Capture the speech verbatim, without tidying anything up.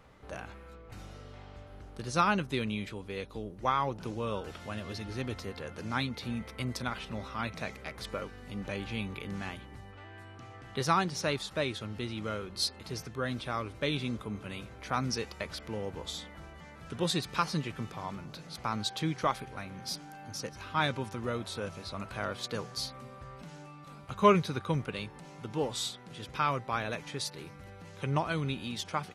there. The design of the unusual vehicle wowed the world when it was exhibited at the nineteenth International High-Tech Expo in Beijing in May. Designed to save space on busy roads, it is the brainchild of Beijing company Transit Explore Bus. The bus's passenger compartment spans two traffic lanes and sits high above the road surface on a pair of stilts. According to the company, the bus, which is powered by electricity, can not only ease traffic